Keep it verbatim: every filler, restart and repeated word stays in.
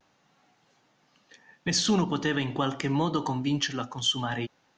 Nessuno poteva in qualche modo convincerlo a consumare